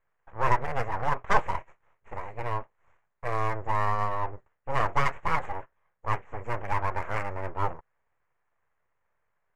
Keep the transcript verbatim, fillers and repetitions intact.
what I mean is I want perfect today, you know, and, um, you know, that's fancy. Like, for example, I got my behind in the bottom.